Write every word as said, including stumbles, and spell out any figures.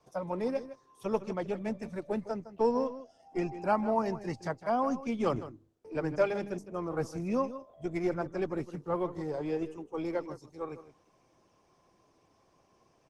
salmoneras son los que mayormente frecuentan todo el tramo entre Chacao y Quellón. Lamentablemente no me recibió. Yo quería plantearle, por ejemplo, algo que había dicho un colega consejero regional.